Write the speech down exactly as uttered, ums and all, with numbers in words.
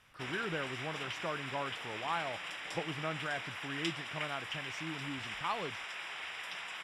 career there, was one of their starting guards for a while, but was an undrafted free agent coming out of Tennessee when he was in college.